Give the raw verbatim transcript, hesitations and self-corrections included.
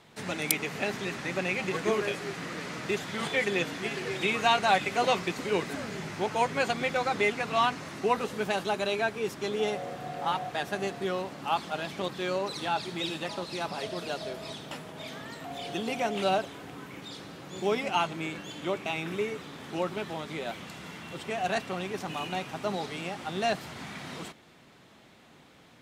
बनेगी, difference list नहीं बनेगी, dispute disputed list. These are the articles of dispute. वो कोर्ट में सबमिट होगा, बेल के दौरान कोर्ट उसमें फैसला करेगा कि इसके लिए आप पैसे देते हो, आप अरेस्ट होते हो, या आपकी बेल रिजेक्ट होती है, आप हाई कोर्ट जाते हो। दिल्ली के अंदर कोई आदमी जो टाइमली कोर्ट में पहुंच गया, उसके अरेस्ट होने की संभावनाएं ख़त्म हो गई हैं, अनलेस